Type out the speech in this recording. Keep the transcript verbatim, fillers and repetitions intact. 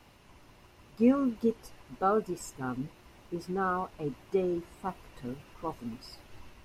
Gilgit-Baltistan is now a "de facto" province.